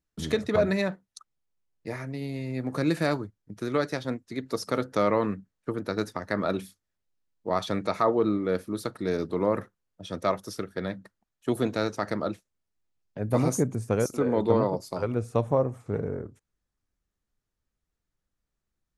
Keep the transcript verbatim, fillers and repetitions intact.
مشكلتي بقى ان هي يعني مكلفة قوي. انت دلوقتي عشان تجيب تذكرة طيران، شوف انت هتدفع كام ألف، وعشان تحول فلوسك لدولار عشان تعرف تصرف هناك، شوف انت هتدفع كام ألف. انت ممكن تستغل فحسيت انت الموضوع ممكن صعب. تستغل السفر في